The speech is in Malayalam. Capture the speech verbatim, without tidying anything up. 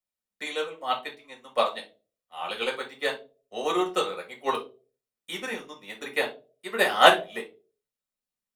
മൾട്ടി ലെവൽ മാർക്കറ്റിംഗ് എന്നും പറഞ്ഞ് ആളുകളെ പറ്റിക്കാൻ ഓരോരുത്തർ ഇറങ്ങിക്കോളും. ഇവരെ ഒന്നും നിയന്ത്രിക്കാൻ ഇവിടെ ആരുമില്ലേ?